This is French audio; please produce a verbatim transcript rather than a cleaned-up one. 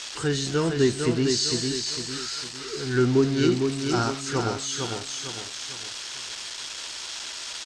Président des Félix, le Monnier à Florence.